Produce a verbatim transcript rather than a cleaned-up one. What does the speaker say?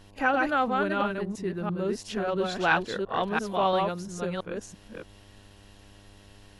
Kalganov went on into the most childish laughter, almost falling on the surface.